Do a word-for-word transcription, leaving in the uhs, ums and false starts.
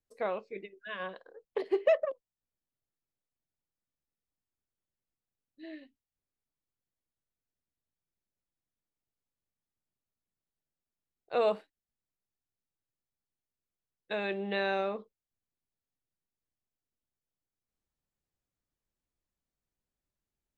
girl if you're doing that. Oh, oh no.